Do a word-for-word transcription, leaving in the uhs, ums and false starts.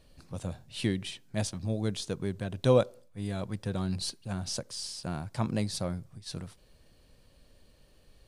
with a huge, massive mortgage that we'd be able to do it. We uh, we did own uh, six uh, companies, so we sort of